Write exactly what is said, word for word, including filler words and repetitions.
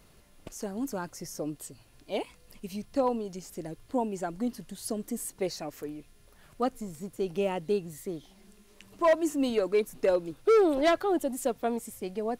So I want to ask you something. Eh? If you tell me this thing, I promise I'm going to do something special for you. What is it again, Adegze? Promise me you're going to tell me. Hmm, you're coming to this your promises again. What